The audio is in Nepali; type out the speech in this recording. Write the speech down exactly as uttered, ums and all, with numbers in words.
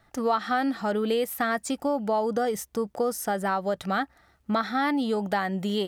सातवाहनहरूले साँचीको बौद्ध स्तूपको सजावटमा महान योगदान दिए।